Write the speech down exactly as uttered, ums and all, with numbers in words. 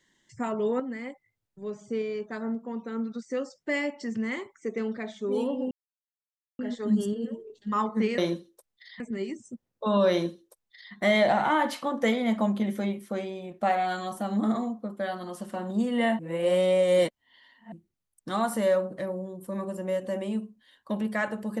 falou, né? Você estava me contando dos seus pets, né? Que você tem um cachorro, Sim, um cachorrinho, sim. maltês, Foi. não é isso? Foi. É, ah, te contei, né, como que ele foi, foi parar na nossa mão, foi parar na nossa família. É, nossa, é, um- é um, foi uma coisa meio, até meio complicada, porque